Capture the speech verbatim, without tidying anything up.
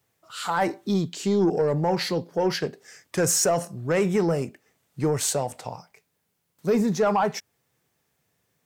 high E Q or emotional quotient to self-regulate your self-talk. Ladies and gentlemen, I